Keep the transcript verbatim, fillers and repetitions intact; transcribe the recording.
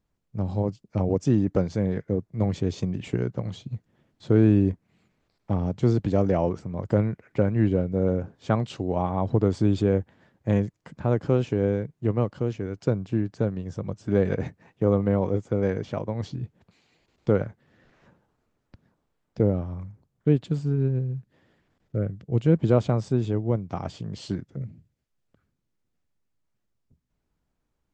然后啊、呃我自己本身也有弄一些心理学的东西，所以啊、就是比较聊什么跟人与人的相处啊，或者是一些哎它的科学有没有科学的证据证明什么之类的，有的没有的之类的小东西。对对啊，所以就是对我觉得比较像是一些问答形式的。